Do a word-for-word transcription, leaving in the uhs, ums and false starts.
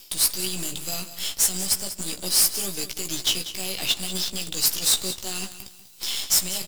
Tu stojíme dva samostatní ostrovy, který čekají, až na nich někdo ztroskotá. Jsme jak